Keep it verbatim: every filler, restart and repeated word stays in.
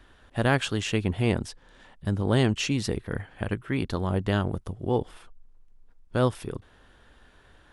had actually shaken hands, and the lamb Cheesacre had agreed to lie down with the wolf. Belfield,